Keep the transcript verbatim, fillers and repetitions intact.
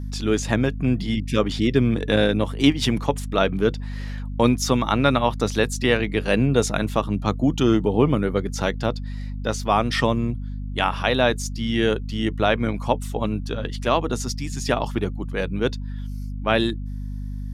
Lewis Hamilton, die, glaube ich, jedem, äh, noch ewig im Kopf bleiben wird. Und zum anderen auch das letztjährige Rennen, das einfach ein paar gute Überholmanöver gezeigt hat. Das waren schon, ja, Highlights, die die bleiben im Kopf und, äh, ich glaube, dass es dieses Jahr auch wieder gut werden wird, weil